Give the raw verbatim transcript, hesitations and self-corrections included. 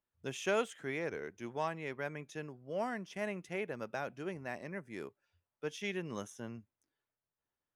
The show's creator, Duwanye Remington, warned Channing Tatum about doing that interview, but she didn't listen.